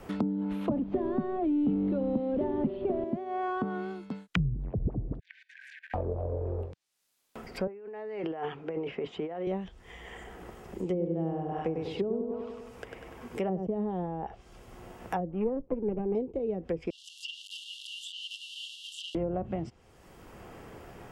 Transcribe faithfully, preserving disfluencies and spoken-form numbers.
fuerza y coraje. Soy una de las beneficiarias de la pensión, gracias a, a Dios primeramente y al presidente. Yo la pensión.